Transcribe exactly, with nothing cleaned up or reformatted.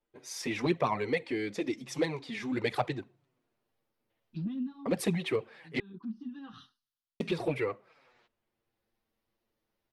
C'est joué par le mec, heu, tu sais des X-Men qui joue le mec rapide. Mais non! En fait, c'est lui, tu vois? Et Heu, Quicksilver! c'est Pietro, tu vois?